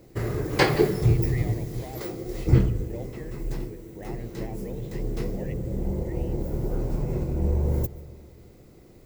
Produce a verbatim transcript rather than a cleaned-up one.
Adriano Prado, realtor with Brown and Brown Real Estate. Good morning.